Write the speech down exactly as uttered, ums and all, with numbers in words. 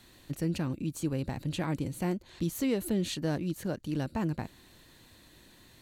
增长预计为 百分之二点三， 比四月份时的预测低了半个百分